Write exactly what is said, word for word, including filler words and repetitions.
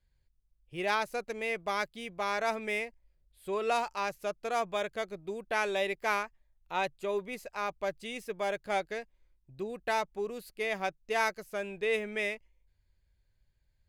हिरासतमे बाकी बारहमे, सोलह आ सत्रह बरखक दू टा लड़िका आ चौबीस आ पच्चीस बरखक दू टा पुरुषकेँ हत्याक संदेहमे